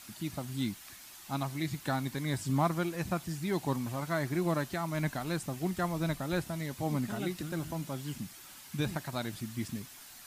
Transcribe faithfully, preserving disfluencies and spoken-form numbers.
εκεί θα βγει. Αναβλήθηκαν οι ταινίες της Marvel, ε, θα τις δει ο κόσμος αργά ή γρήγορα και άμα είναι καλές θα βγουν και άμα δεν είναι καλές θα είναι οι επόμενοι καλοί και τέλος πάντων θα ζήσουν. Δεν θα καταρρεύσει η Disney.